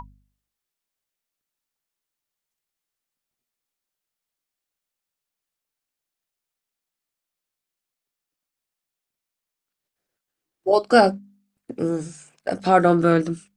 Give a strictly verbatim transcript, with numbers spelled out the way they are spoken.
Vodka, ıı, pardon böldüm.